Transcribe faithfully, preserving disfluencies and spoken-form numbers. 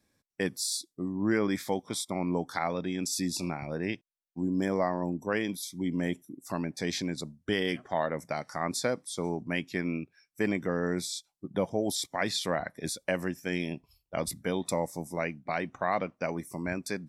It's really focused on locality and seasonality. We mill our own grains. We make fermentation is a big part of that concept. So making vinegars, the whole spice rack is everything that's built off of like byproduct that we fermented